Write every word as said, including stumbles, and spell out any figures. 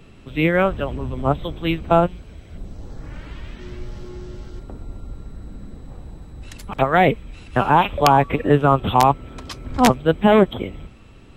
Zero, don't move a muscle, please, bud. Alright, now Aflac is on top of the Pelican.